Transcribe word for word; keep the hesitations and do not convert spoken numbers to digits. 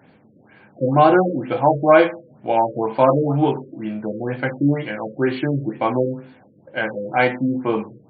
Her mother is a housewife, while her father worked in the manufacturing and operations department at an I T firm.